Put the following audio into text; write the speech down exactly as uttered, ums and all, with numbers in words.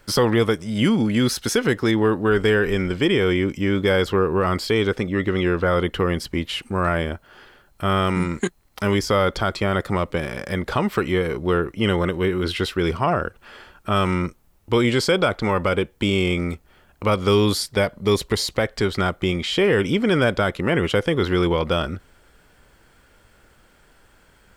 so real that you, you specifically were, were there in the video. You you guys were, were on stage. I think you were giving your valedictorian speech, Mariah. Um, and we saw Tatiana come up and, and comfort you where, you know, when it, it was just really hard. Um, but you just said, Doctor Moore, about it being, about those, that those perspectives not being shared, even in that documentary, which I think was really well done.